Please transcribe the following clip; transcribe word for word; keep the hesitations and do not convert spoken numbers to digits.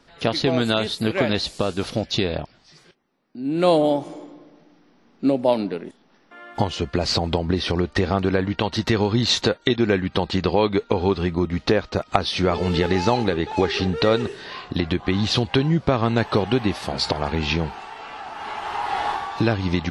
car ces menaces ne connaissent pas de frontières. No, no boundaries. En se plaçant d'emblée sur le terrain de la lutte antiterroriste et de la lutte antidrogue, Rodrigo Duterte a su arrondir les angles avec Washington. Les deux pays sont tenus par un accord de défense dans la région. L'arrivée du